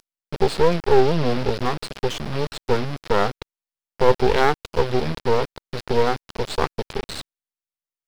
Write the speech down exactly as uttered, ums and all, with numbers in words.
The foregoing union does not sufficiently explain the fact that the act of the intellect is the act of Socrates.